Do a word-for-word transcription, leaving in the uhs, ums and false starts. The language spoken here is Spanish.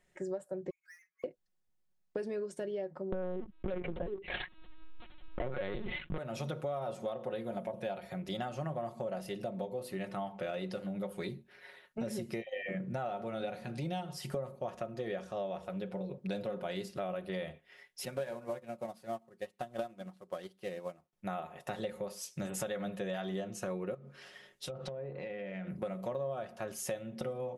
que es bastante, pues me gustaría como implementar. Ok, bueno, yo te puedo ayudar por ahí con la parte de Argentina. Yo no conozco Brasil tampoco, si bien estamos pegaditos, nunca fui. Así Ujú. que nada, bueno, de Argentina sí conozco bastante, he viajado bastante por dentro del país. La verdad que siempre hay algún lugar que no conocemos porque es tan grande nuestro país que, bueno, nada, estás lejos necesariamente de alguien, seguro. Yo estoy, eh, bueno, Córdoba está al centro